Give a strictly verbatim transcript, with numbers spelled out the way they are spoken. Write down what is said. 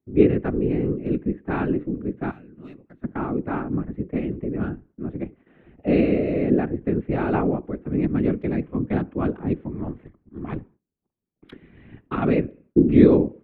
Viene también el cristal, es un cristal nuevo que ha sacado y tal, más resistente y demás, no sé qué. Eh, la resistencia al agua pues también es mayor que el iPhone, que el actual iPhone once, ¿vale? A ver, yo